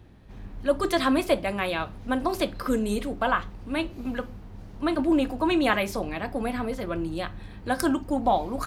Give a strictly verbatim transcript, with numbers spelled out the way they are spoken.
แล้วกูจะทำให้เสร็จยังไงอ่ะมันต้องเสร็จคืนนี้ถูกปะล่ะไม่ไม่กับพรุ่งนี้กูก็ไม่มีอะไรส่งไงถ้ากูไม่ทำให้เสร็จวันนี้อ่ะแล้วคือลูกกูบอกลูก